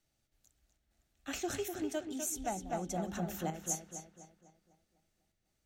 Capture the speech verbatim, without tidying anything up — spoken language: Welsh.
Allwch chi ffindo is-bennawd yn y pamfflet.